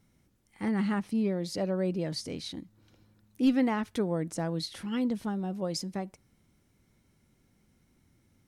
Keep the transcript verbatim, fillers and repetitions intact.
and a half years at a radio station. Even afterwards, I was trying to find my voice. In fact,